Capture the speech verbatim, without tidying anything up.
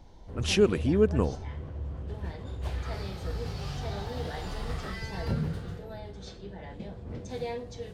And surely he would know.